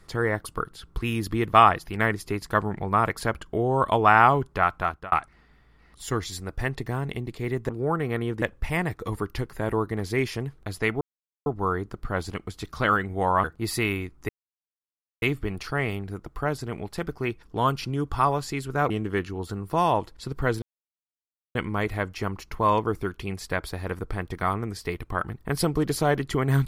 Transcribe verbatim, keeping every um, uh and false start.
Military experts, please be advised the United States government will not accept or allow dot dot dot. Sources in the Pentagon indicated that warning any of that panic overtook that organization as they were worried the president was declaring war on her. You see, they, they've been trained that the president will typically launch new policies without the individuals involved, so the president might have jumped twelve or thirteen steps ahead of the Pentagon and the State Department and simply decided to announce